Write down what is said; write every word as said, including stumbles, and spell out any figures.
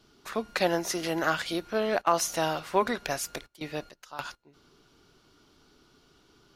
Können Sie den Archipel aus der Vogelperspektive betrachten?